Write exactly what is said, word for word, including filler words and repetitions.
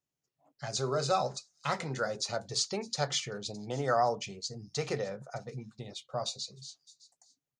As a result, achondrites have distinct textures and mineralogies indicative of igneous processes.